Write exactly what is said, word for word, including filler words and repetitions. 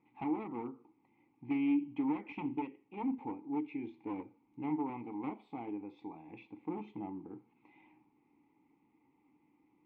However, the direction bit input, which is the number on the left side of the slash, the first number,